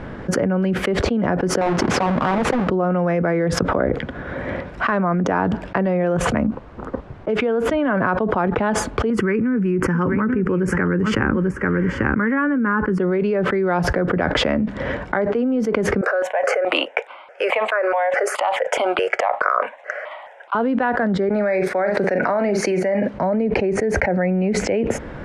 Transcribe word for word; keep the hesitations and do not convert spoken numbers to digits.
and only fifteen episodes, so I'm honestly blown away by your support. Hi, Mom and Dad. I know you're listening. If you're listening on Apple Podcasts, please rate and review to help more people discover the show. Will discover the show. Murder on the Map is a Radio Free Roscoe production. Our theme music is composed by Tim Beek. You can find more of his stuff at tim beek dot com. I'll be back on January fourth with an all-new season, all new cases covering new states,